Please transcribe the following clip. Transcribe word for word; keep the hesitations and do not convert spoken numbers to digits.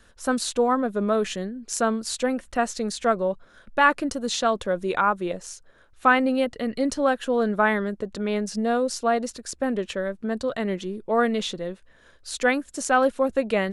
some storm of emotion, some strength-testing struggle, back into the shelter of the obvious, finding it an intellectual environment that demands no slightest expenditure of mental energy or initiative, strength to sally forth again